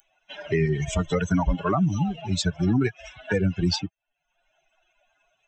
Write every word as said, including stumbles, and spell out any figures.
eh, factores que no controlamos, ¿no? Incertidumbre, pero en principio